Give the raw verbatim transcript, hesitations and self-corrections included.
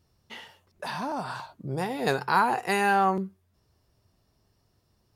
Ah, man, I am